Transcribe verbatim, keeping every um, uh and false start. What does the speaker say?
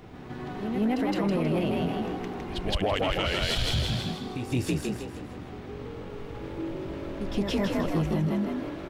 You never told me your name. It's Whiteface. Be careful, Ethan.